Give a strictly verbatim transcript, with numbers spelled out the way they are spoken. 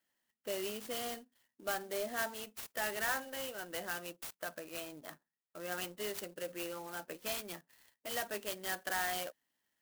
que dicen bandeja mixta grande y bandeja mixta pequeña. Obviamente yo siempre pido una pequeña. En la pequeña trae